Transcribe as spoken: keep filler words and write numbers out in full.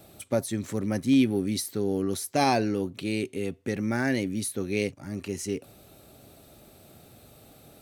spazio informativo, visto lo stallo che, ehm, permane, visto che anche se